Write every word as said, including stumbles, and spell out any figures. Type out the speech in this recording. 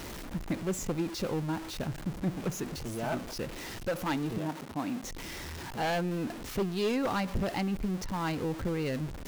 It was ceviche or matcha. It wasn't just yeah. ceviche. But fine, you yeah. can have the point. Um, for you, I put anything Thai or Korean.